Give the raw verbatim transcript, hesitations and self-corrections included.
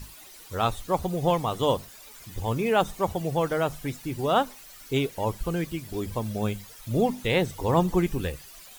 ৰাষ্ট্ৰসমূহৰ মাজত ধনী ৰাষ্ট্ৰসমূহৰ দ্বাৰা সৃষ্টি হোৱা এই অৰ্থনৈতিক বৈষম্যই মোৰ তেজ গৰম কৰি তোলে।